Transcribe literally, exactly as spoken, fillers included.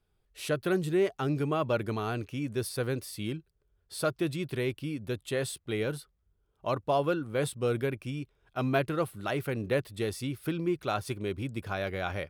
شطرنج نے enigma Bergman کی دی سیونتھ سیل، ستیجیت رے کی دی چیس پلیئرز اور پاول ویس برگر کی a matter of life and death جیسی فلمی کلاسک میں بھی دکھایا گیا ہے۔